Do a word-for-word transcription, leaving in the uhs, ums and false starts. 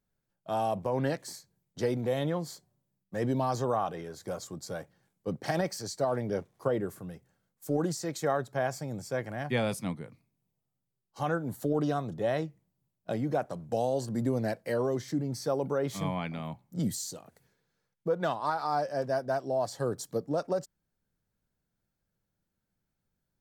Uh, Bo Nix, Jaden Daniels, maybe Maserati, as Gus would say. But Penix is starting to crater for me. forty-six yards passing in the second half. Yeah, that's no good. one hundred forty on the day. Uh, you got the balls to be doing that arrow shooting celebration. Oh, I know. You suck. But no, I, I, I that that loss hurts. But let let's.